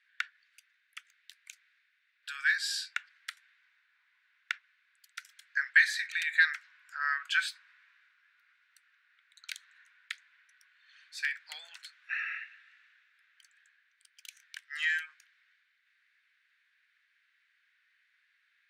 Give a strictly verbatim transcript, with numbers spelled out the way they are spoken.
do this, and basically you can uh, just say old, new,